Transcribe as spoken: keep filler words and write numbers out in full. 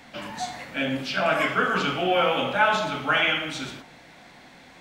And shall I give rivers of oil and thousands of rams as